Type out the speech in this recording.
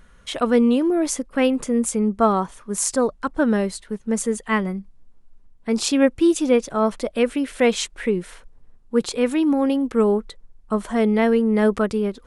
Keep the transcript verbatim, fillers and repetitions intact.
of a numerous acquaintance in Bath was still uppermost with Missus Allen, and she repeated it after every fresh proof, which every morning brought, of her knowing nobody at all.